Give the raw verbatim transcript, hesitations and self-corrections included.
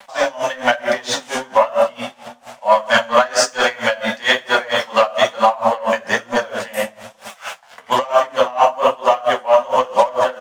उन्होंने मेडिटेशन पे भी बात की और मेमोराइज करें, मेडिटेट करें, खुदा के कलाम को अपने दिल में रखें, खुदा के कलाम पर, खुदा के वादों पर गौर करें।